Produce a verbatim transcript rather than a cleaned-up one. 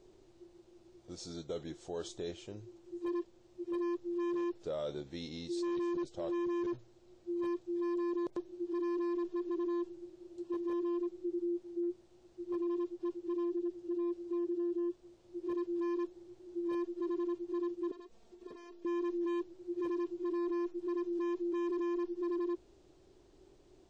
This is a W four station that uh, the V E station is talking to.